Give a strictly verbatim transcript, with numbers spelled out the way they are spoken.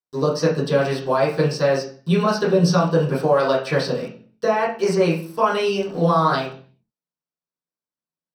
Looks at the judge's wife and says, "You must have been something before electricity." That is a funny line.